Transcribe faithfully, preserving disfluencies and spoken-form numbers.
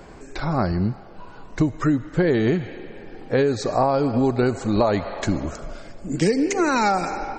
time to prepare as I would have liked to. Ngenxa